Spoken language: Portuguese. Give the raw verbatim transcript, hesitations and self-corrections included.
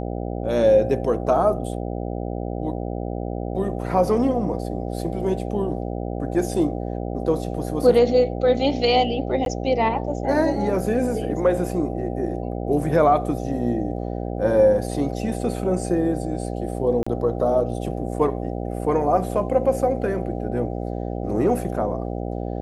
é, deportados por, por razão nenhuma, assim, simplesmente por, porque sim. Então, tipo, se você... Por, por viver ali, por respirar, tá certo? É, e às vezes, mas assim, houve relatos de é, cientistas franceses que foram deportados, tipo, foram, foram lá só para passar um tempo, entendeu? Não iam ficar lá.